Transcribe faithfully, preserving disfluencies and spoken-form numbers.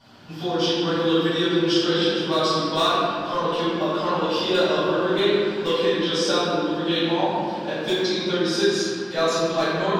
Unfortunately, regular video demonstration is brought to you by Carnival Kia of Rivergate, located just south of the Rivergate Mall at fifteen thirty-six Galson Pike North.